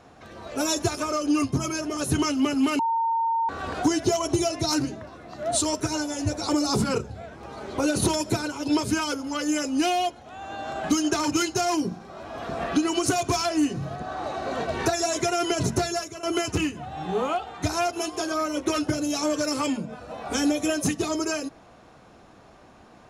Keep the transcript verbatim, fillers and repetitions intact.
da ngay jàkkaaroog ñun premièrement si man man man kuy jéem a digal gaal bi Sokane ngay nekk amal affaire parce que Sokane ak mafia bi mooy yéen ñëpp duñ daw duñ daw duñu musa bàyyi tey lay gën a métti tey lay gën a métti gaa yëpp nañ dañoo doon benn yaa ma gën a xam mais nekk leen si jàmm de